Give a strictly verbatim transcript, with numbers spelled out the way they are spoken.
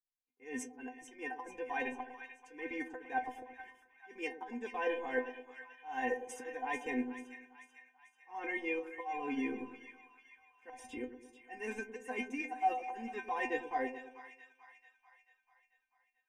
is, an, is give me an undivided heart. So maybe you've heard that before. Give me an undivided heart uh, so that I can honor you, follow you, trust you. And there's this idea of undivided heart